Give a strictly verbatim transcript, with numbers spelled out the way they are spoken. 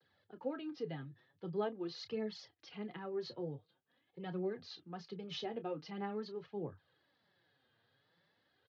According to them, the blood was scarce ten hours old. In other words, must have been shed about ten hours before.